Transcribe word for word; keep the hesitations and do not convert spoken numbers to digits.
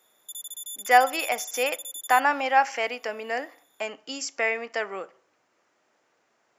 Dalvey Estate, Tanah Merah Ferry Terminal and East Perimeter Road